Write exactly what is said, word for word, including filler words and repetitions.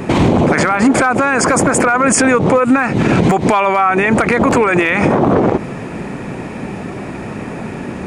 Takže vážení přátelé, dneska jsme strávili celý odpoledne opalováním, tak jako tu leni.